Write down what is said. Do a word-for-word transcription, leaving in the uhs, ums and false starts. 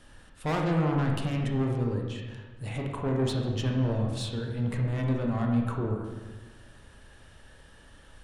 Farther on I came to a village, the headquarters of a general officer in command of an army corps.